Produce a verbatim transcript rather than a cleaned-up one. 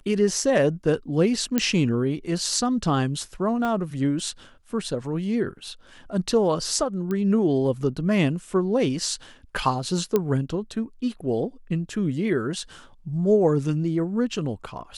It is said that lace machinery is sometimes thrown out of use for several years, until a sudden renewal of the demand for lace causes the rental to equal, in two years, more than the original cost.